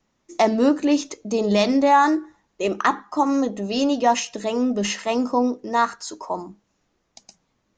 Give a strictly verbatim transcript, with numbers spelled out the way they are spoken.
ermöglicht den Ländern, dem Abkommen mit weniger strengen Beschränkungen nachzukommen.